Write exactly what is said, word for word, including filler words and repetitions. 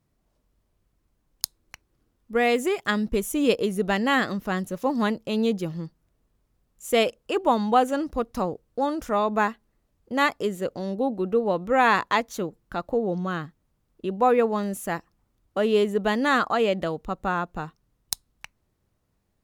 Borɔdze ampesi yɛ edziban a Mfantsefo hɔn enyi gye ho. Sɛ ebɔ mbɔdzen potɔw wo ntorɔba na edze ngo gu do wɔ ber a akyew kakɔ wɔ mu a, ebɔwe wo nsa. Ɔyɛ edziban a ɔyɛ dɛw papaapa.